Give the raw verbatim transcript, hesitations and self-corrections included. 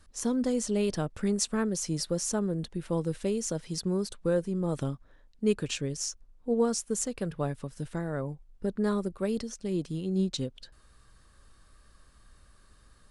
Some days later, Prince Ramesses was summoned before the face of his most worthy mother, Nikotris, who was the second wife of the pharaoh, but now the greatest lady in Egypt.